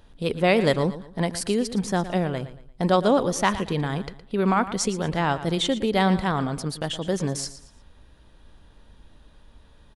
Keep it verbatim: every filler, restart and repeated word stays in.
He ate very little and excused himself early, and although it was Saturday night, he remarked as he went out that he should be downtown on some special business.